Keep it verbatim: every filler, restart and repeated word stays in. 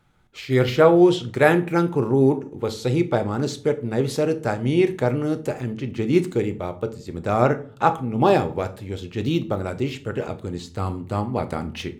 شیر شاہ اوس grand trunk road وصیح پیمانس پٮ۪ٹھ نوِ سرٕ تعمیٖر کرنہٕ تہٕ امِچہِ جدید کٲری باپتھ ذمہٕ دار، اکھ نمایاں وتھ یۄس جدید بنگلہ دیش پٮ۪ٹھ افغانستان تام واتان چھِ۔